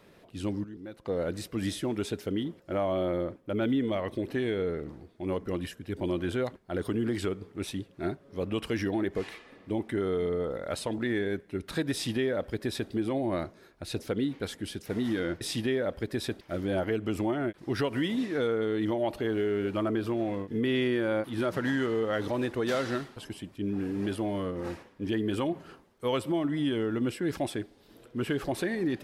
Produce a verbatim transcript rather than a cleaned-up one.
qu'ils ont voulu mettre à disposition de cette famille. Alors, euh, la mamie m'a raconté, euh, on aurait pu en discuter pendant des heures, elle a connu l'Exode aussi, hein, vers d'autres régions à l'époque. Donc, euh, a semblé être très décidée à prêter cette maison à, à cette famille, parce que cette famille euh, décidée à prêter cette, avait un réel besoin. Aujourd'hui, euh, ils vont rentrer euh, dans la maison, euh, mais euh, il a fallu euh, un grand nettoyage, hein, parce que c'est une, une maison, euh, une vieille maison. Heureusement, lui, euh, le monsieur est français. Monsieur est français, il était